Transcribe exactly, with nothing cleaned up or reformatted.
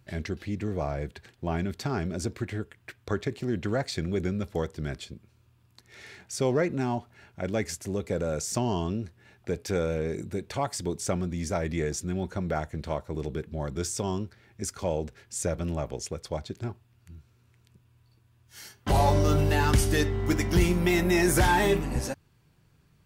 entropy-derived line of time as a particular direction within the fourth dimension. So right now, I'd like us to look at a song that, uh, that talks about some of these ideas, and then we'll come back and talk a little bit more. This song is called Seven Levels. Let's watch it now. Paul announced it with a gleam in his eye.